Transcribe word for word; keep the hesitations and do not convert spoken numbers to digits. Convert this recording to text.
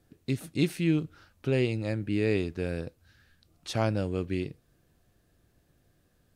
If if you play in N B A, the China will be